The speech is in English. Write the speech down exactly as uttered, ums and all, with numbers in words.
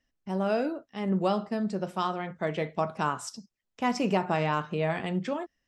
Hello and welcome to the Fathering Project podcast. Kati Gapayar here, and join